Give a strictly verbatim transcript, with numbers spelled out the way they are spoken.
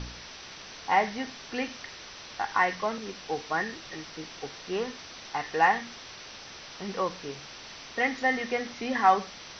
As you click, the icon will open and click OK, apply and OK. Friends, well, you can see how